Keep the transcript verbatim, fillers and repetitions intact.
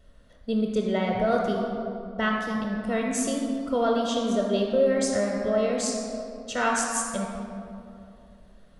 Limited liability, backing in currency, coalitions of laborers or employers, trusts, and